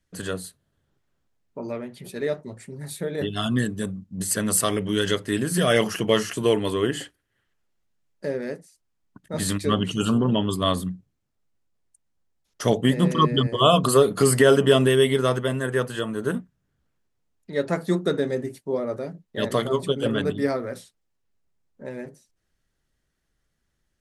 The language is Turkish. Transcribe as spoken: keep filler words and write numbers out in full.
Yatacağız. Vallahi ben kimseyle yatmam. Şimdiden söyleyeyim. Yani de, biz seninle sarılıp uyuyacak değiliz ya. Ayaküstü başüstü de olmaz o iş. Evet. Nasıl Bizim buna çıkacağız bir bu işin çözüm içinden? bulmamız lazım. Çok büyük bir problem bu Ee, ha. Kız, kız geldi bir anda eve girdi. Hadi ben nerede yatacağım dedi. Yatak yok da demedik bu arada. Yani Yatak yok da tansiyon level'ında bir demedik. haber. Evet.